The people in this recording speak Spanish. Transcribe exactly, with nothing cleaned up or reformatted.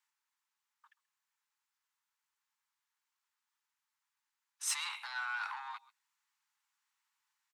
Sí, ah,